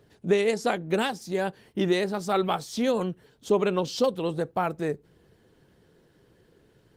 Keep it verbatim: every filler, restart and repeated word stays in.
de esa gracia y de esa salvación sobre nosotros de parte